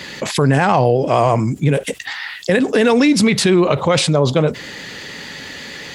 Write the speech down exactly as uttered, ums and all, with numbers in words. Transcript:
for now, um, you know, and it, and it leads me to a question that was going to